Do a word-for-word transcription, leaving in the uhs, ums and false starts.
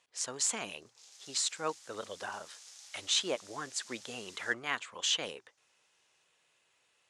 So saying, he stroked the little dove, and she at once regained her natural shape.